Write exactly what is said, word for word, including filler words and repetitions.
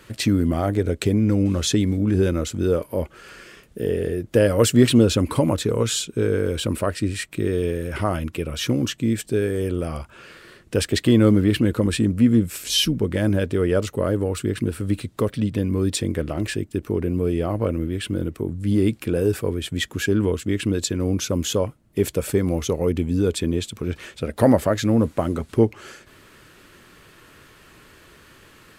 aktive i markedet og kende nogen og se mulighederne osv. Og øh, der er også virksomheder, som kommer til os, øh, som faktisk øh, har en generationsskifte, eller der skal ske noget med virksomheden, kommer og siger, at vi vil super gerne have, at det var jer, der skulle eje vores virksomhed, for vi kan godt lide den måde, I tænker langsigtet på, den måde, I arbejder med virksomhederne på. Vi er ikke glade for, hvis vi skulle sælge vores virksomhed til nogen, som så efter fem år, så røg det videre til næste projekt. Så der kommer faktisk nogen, der banker på.